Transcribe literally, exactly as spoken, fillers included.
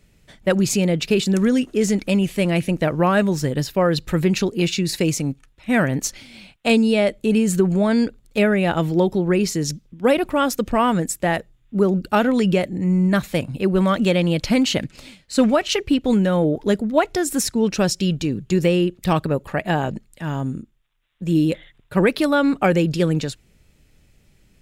that we see in education. There really isn't anything, I think, that rivals it as far as provincial issues facing parents. And yet it is the one area of local races right across the province that will utterly get nothing. It will not get any attention. So what should people know? Like, what does the school trustee do? Do they talk about uh, um, the curriculum? Are they dealing just